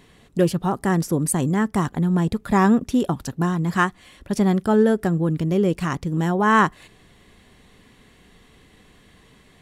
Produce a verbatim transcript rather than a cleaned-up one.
โดยเฉพาะการสวมใส่หน้ากากอนามัยทุกครั้งที่ออกจากบ้านนะคะเพราะฉะนั้นก็เลิกกังวลกันได้เลยค่ะถึงแม้ว่า